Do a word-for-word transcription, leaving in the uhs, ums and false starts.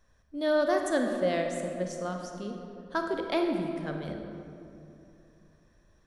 No, that's unfair, said Veslovsky. How could envy come in?